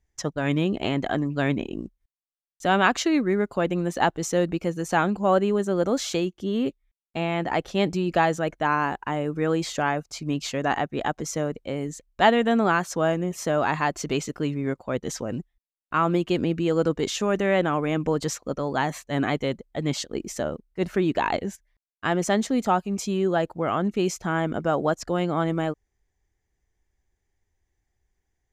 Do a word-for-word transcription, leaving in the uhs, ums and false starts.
to learning and unlearning. So I'm actually re-recording this episode because the sound quality was a little shaky, and I can't do you guys like that. I really strive to make sure that every episode is better than the last one, so I had to basically re-record this one. I'll make it maybe a little bit shorter and I'll ramble just a little less than I did initially, so good for you guys. I'm essentially talking to you like we're on FaceTime about what's going on in my life.